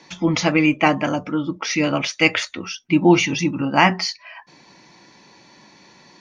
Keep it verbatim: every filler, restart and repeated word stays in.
La responsabilitat de la producció dels textos, dibuixos i brodats